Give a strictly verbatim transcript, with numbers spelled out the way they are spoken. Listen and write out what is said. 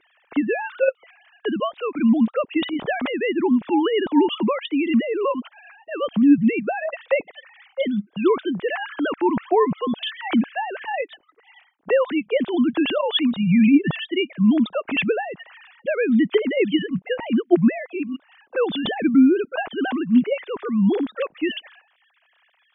Het debat over de mondkapjes is daarmee wederom volledig losgebarsten hier in Nederland. En wat nu het meetbare effect en zorgt het dragen nou voor een vorm van schijnveiligheid. België kent ondertussen al sinds juli een strikt mondkapjesbeleid. Daarbij meteen eventjes een kleine opmerking. Bij onze zuidenburen praten we namelijk niet echt over mondkapjes,